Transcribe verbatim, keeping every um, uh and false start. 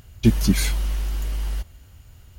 objectif